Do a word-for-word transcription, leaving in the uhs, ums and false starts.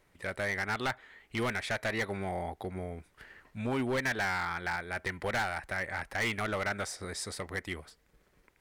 y trata de ganarla. Y bueno, ya estaría como, como muy buena la, la, la temporada hasta, hasta ahí, ¿no? Logrando esos, esos objetivos.